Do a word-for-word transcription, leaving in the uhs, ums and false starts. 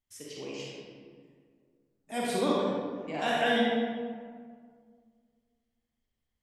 situation. Absolutely. Yeah. I, I